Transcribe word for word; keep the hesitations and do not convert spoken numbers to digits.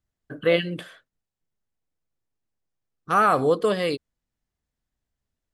Trend. हाँ वो तो है ही।